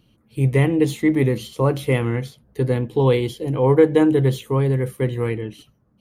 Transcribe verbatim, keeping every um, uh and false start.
He then distributed sledgehammers to the employees and ordered them to destroy the refrigerators.